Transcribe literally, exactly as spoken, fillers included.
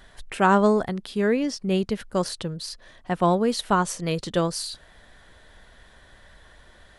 Travel and curious native customs have always fascinated us.